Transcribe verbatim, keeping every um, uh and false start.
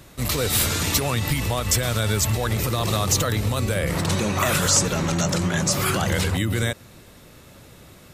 Cliff. Join Pete Montana and his morning phenomenon starting Monday. Don't ever sit on another man's bike. And if you can